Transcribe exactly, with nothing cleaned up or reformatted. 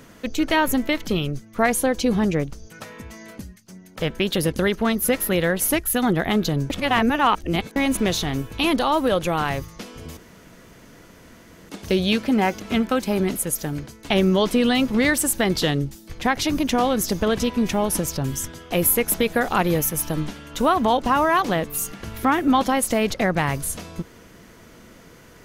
The two thousand fifteen Chrysler two hundred. It features a three point six liter six-cylinder engine, transmission, and all-wheel drive. The Uconnect infotainment system, a multi-link rear suspension, traction control and stability control systems, a six-speaker audio system, twelve volt power outlets, front multi-stage airbags,